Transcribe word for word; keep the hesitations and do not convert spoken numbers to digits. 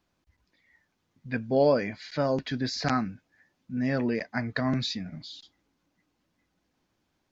The boy fell to the sand, nearly unconscious.